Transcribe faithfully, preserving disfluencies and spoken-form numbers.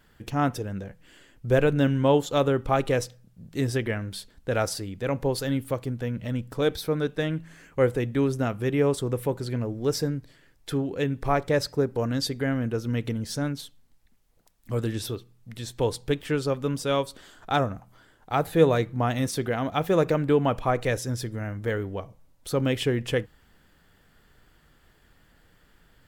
content in there. Better than most other podcast Instagrams that I see. They don't post any fucking thing, any clips from the thing, or if they do, it's not videos. So the fuck is gonna listen to a podcast clip on Instagram and it doesn't make any sense, or they just just post pictures of themselves. I don't know. I feel like my Instagram, I feel like I'm doing my podcast Instagram very well. So make sure you check.